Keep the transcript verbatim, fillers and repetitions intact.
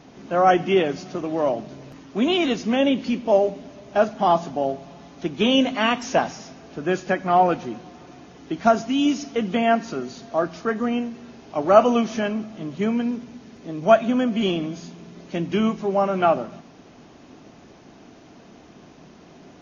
their ideas to the world. We need as many people as possible to gain access to this technology, because these advances are triggering a revolution in human, in what human beings can do for one another.